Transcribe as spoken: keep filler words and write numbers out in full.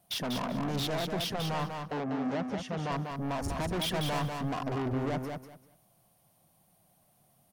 شما، نژاد شما، قومیت شما، مذهب شما، معلولیت